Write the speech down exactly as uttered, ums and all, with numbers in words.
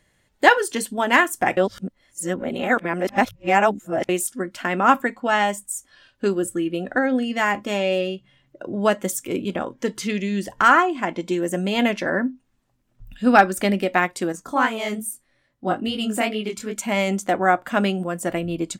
That was just one aspect. Time off requests, who was leaving early that day, what this, you know, the to-dos I had to do as a manager, who I was going to get back to as clients, what meetings I needed to attend that were upcoming, ones that I needed to